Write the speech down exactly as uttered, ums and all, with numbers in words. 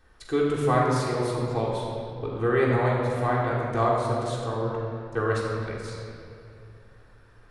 It's good to find the seal so close, but very annoying to find that the dogs have discovered their resting place.